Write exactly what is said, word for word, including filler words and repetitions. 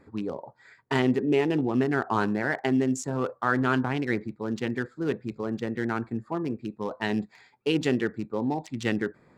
wheel, and man and woman are on there, and then so are non-binary people and gender fluid people and gender non-conforming people and agender people, multi-gender